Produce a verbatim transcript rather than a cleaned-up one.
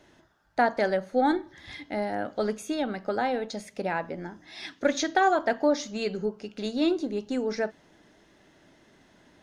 та телефон Олексія Миколайовича Скрябіна. Прочитала також відгуки клієнтів, які вже